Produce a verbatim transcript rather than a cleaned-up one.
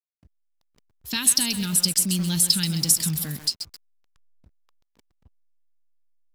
Fast diagnostics mean less time and discomfort.